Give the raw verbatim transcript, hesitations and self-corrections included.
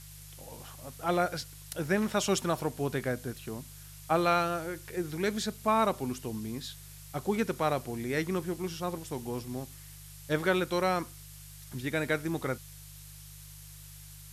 Αλλά δεν θα σώσει την ανθρωπότητα ή κάτι τέτοιο. Αλλά δουλεύει σε πάρα πολλούς τομείς. Ακούγεται πάρα πολύ. Έγινε ο πιο πλούσιος άνθρωπος στον κόσμο. Έβγαλε τώρα. Βγήκανε κάτι δημοκρατία.